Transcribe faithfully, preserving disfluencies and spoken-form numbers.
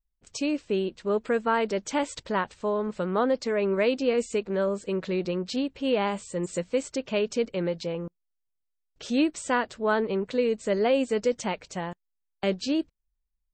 two feet will provide a test platform for monitoring radio signals including G P S and sophisticated imaging. CubeSat one includes a laser detector. A G